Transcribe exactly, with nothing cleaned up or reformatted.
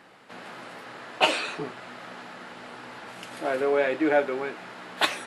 By the way, I do have the win